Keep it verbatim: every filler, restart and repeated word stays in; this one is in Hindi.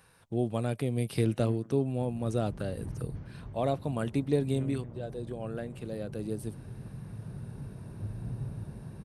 वो बना के मैं खेलता हूँ तो म- मज़ा आता है तो। और आपका मल्टीप्लेयर गेम भी हो हम्म। जाता है जो ऑनलाइन खेला जाता है, जैसे